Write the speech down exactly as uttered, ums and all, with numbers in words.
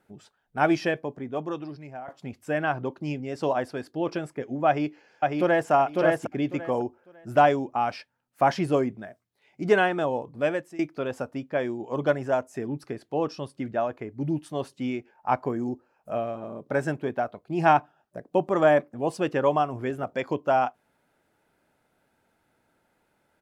Navyše, popri dobrodružných a akčných scénách do knihy vniesol aj svoje spoločenské úvahy, ktoré sa, ktoré sa kritikov zdajú až fašizoidné. Ide najmä o dve veci, ktoré sa týkajú organizácie ľudskej spoločnosti v ďalekej budúcnosti, ako ju e, prezentuje táto kniha. Tak poprvé, vo svete románu Hviezdna pechota